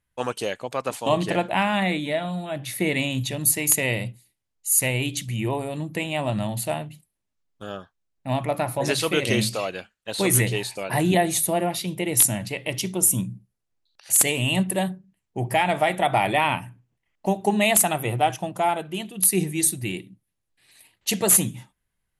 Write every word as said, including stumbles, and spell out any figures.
Como que é? Qual plataforma Tome que é? Tra... Ai, é uma diferente. Eu não sei se é, se é H B O, eu não tenho ela não, sabe? Ah. É uma Mas plataforma é sobre o que a diferente. história? É Pois sobre o que a é. história? Aí a história eu achei interessante. É, é tipo assim, você entra, o cara vai trabalhar, co- começa, na verdade, com o cara dentro do serviço dele. Tipo assim.